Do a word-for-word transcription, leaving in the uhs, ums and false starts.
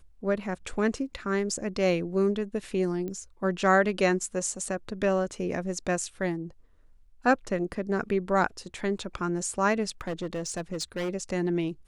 would have twenty times a day wounded the feelings or jarred against the susceptibility of his best friend. Upton could not be brought to trench upon the slightest prejudice of his greatest enemy,